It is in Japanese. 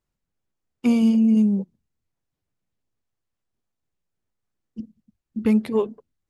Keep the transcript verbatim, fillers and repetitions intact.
えー、勉強。